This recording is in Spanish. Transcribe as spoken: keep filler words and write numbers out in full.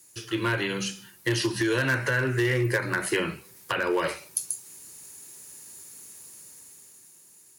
primarios en su ciudad natal de Encarnación, Paraguay.